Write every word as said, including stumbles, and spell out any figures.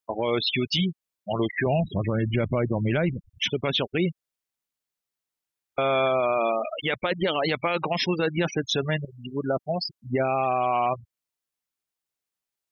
Alors, euh, Ciotti, en l'occurrence, j'en ai déjà parlé dans mes lives, je serais pas surpris. Il euh, n'y a pas à dire, il y a pas grand chose à dire cette semaine au niveau de la France. Il y a,